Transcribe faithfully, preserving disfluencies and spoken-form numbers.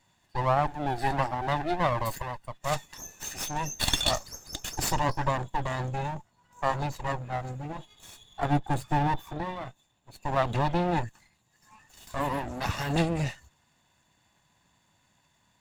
तो आज मुझे लगाना भी पड़ रहा था। इसमें सरफ डाल के डाल दिया, पानी सरफ डाल दिया। अभी कुछ देर में फूलेगा, उसके बाद धो देंगे और नहा लेंगे।